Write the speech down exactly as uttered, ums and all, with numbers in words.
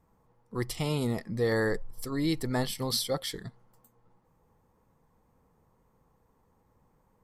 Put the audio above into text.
retain their three-dimensional structure.